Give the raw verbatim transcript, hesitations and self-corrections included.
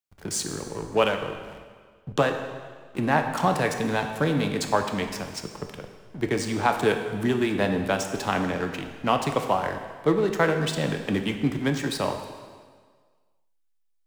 the cereal or whatever. But in that context and in that framing, it's hard to make sense of crypto because you have to really then invest the time and energy, not take a flyer, but really try to understand it. And if you can convince yourself